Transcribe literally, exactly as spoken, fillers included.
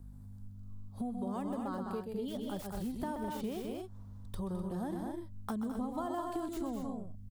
હું બોન્ડ માર્કેટની અસ્થિરતા વિશે થોડો ડર અનુભવવા લાગ્યો છું.